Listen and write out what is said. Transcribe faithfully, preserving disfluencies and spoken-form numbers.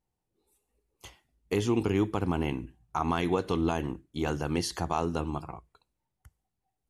És un riu permanent, amb aigua tot l'any i el de més cabal del Marroc.